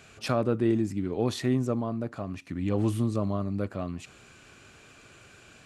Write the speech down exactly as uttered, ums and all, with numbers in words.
çağda değiliz gibi. O şeyin zamanında kalmış gibi. Yavuz'un zamanında kalmış.